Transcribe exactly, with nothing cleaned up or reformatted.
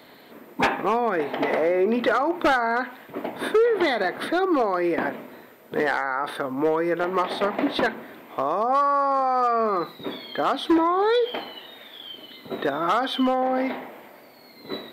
Mooi. Nee, niet opa. Vuurwerk, veel mooier. Nou ja, veel mooier, dat mag ze ook niet zeggen. Oh, dat is mooi. Dat is mooi.